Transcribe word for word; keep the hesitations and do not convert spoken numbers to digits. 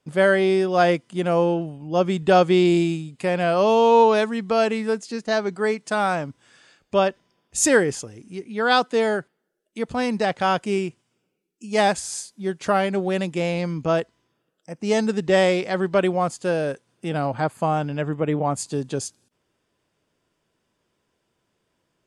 very like, you know, lovey-dovey kind of, oh, everybody, let's just have a great time. But seriously, you're out there, you're playing deck hockey. Yes, you're trying to win a game, but at the end of the day, everybody wants to, you know, have fun, and everybody wants to just